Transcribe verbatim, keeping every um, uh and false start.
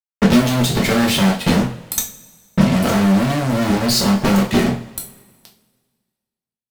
engine to the drive shaft here, and I will remove this up below here.